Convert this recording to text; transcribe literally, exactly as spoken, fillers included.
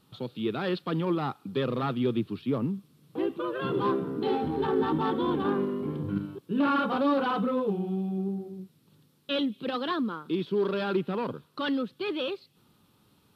Sociedad Española de Radiodifusión. El programa de la lavadora. Lavadora Bru. El programa. Y su realizador. Con ustedes,